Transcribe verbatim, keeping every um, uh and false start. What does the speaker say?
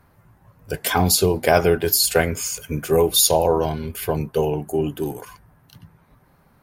The council gathered its strength and drove Sauron from Dol Guldur.